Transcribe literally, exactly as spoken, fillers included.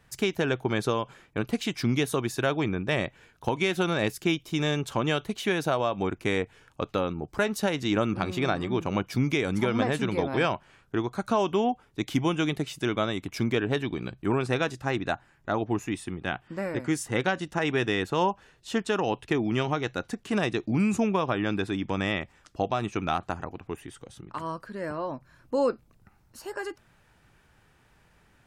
에스케이텔레콤에서 이런 택시 중개 서비스를 하고 있는데 거기에서는 에스케이티는 전혀 택시 회사와 뭐 이렇게 어떤 뭐 프랜차이즈 이런 방식은 아니고 정말 중개 연결만 정말 해주는 중개만. 거고요. 그리고 카카오도 이제 기본적인 택시들과는 이렇게 중개를 해주고 있는 이런 세 가지 타입이다라고 볼 수 있습니다. 네. 그 세 가지 타입에 대해서 실제로 어떻게 운영하겠다. 특히나 이제 운송과 관련돼서 이번에 법안이 좀 나왔다라고도 볼 수 있을 것 같습니다. 아 그래요. 뭐 세 가지